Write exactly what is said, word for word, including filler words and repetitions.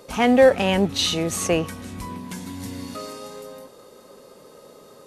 Tender and juicy.